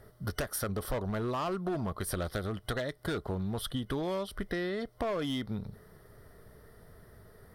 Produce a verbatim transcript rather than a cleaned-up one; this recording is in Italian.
The Text and the Form è l'album, questa è la title track con Mosquito ospite, e poi